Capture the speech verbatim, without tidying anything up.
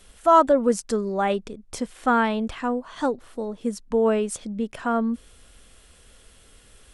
Father was delighted to find how helpful his boys had become.